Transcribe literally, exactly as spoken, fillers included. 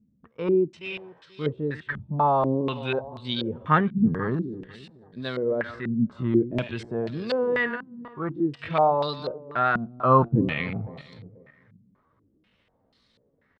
eight, which is called The Hunters. And then we watched season two, episode nine, which is called uh, Opening.